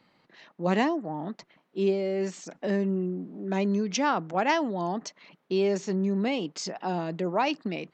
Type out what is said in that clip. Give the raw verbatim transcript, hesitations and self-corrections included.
What I want is um, my new job. What I want is a new mate, uh, the right mate.